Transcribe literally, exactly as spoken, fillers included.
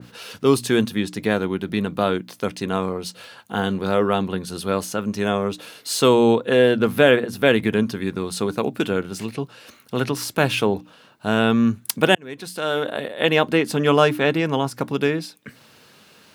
Those two interviews together would have been about thirteen hours, and with our ramblings as well, seventeen hours. So uh, they're very, it's a very good interview though. So we thought we'll put it out as a little, a little special. Um, but anyway, just uh, any updates on your life, Eddie, in the last couple of days?